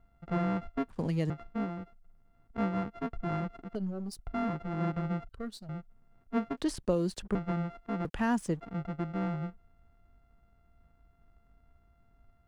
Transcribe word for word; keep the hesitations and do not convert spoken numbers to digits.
hopefully get the normal person disposed to prevent the passage.